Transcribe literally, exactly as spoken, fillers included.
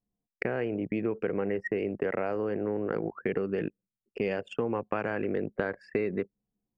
Cada individuo permanece enterrado en un agujero del que asoma para alimentarse de